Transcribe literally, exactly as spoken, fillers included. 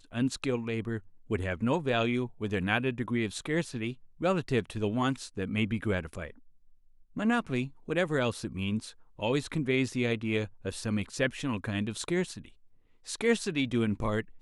unskilled labor would have no value were there not a degree of scarcity relative to the wants that may be gratified. Monopoly, whatever else it means, always conveys the idea of some exceptional kind of scarcity. Scarcity due in part